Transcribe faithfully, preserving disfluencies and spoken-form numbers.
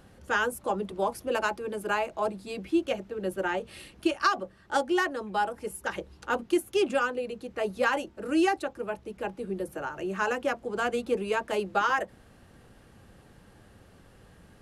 Fans comment box में लगाते हुए नजर आए और ये भी कहते हुए नजर आए कि अब अगला नंबर किसका है, अब किसकी जान लेने की तैयारी रिया चक्रवर्ती करती हुई नजर आ रही है। हालांकि आपको बता दें कि रिया कई बार